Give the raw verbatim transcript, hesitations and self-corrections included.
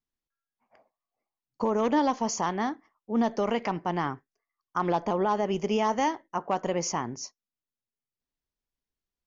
Corona la façana una torre campanar, amb la teulada vidriada a quatre vessants.